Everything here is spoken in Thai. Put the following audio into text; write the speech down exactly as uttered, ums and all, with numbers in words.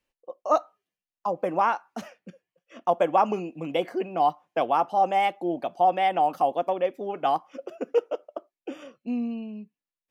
เออเอาเป็นว่า เอาเป็นว่ามึงมึงได้ขึ้นเนาะแต่ว่าพ่อแม่กูกับพ่อแม่น้องเขาก็ต้องได้พูดเนาะ อืม